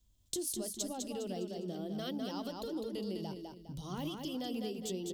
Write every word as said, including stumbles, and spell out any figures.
ಸ್ವಚ್ಛವಾಗಿರೋ ರೈಲನ್ನ ನಾನ್ ಯಾವತ್ತೂ ನೋಡಿರ್ಲಿಲ್ಲ. ಭಾರಿ ಕ್ಲೀನ್ ಆಗಿದೆ ಈ ಟ್ರೈನ್.